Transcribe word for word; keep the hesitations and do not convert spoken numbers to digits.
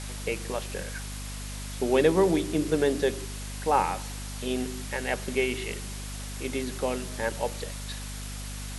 a cluster. So whenever we implement a class in an application, it is called an object.